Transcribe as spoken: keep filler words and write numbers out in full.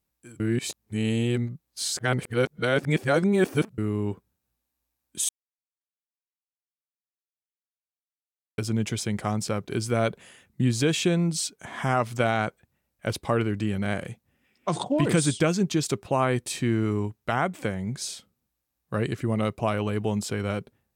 Whose name scans that thing is the as an interesting concept is that musicians have that as part of their D N A. Of course. Because it doesn't just apply to bad things, right? If you want to apply a label and say that